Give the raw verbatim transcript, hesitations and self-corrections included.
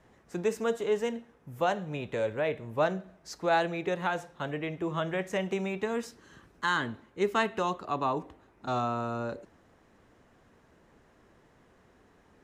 So this much is in one meter, right? One square meter has one hundred into one hundred centimeters. And if I talk about uh,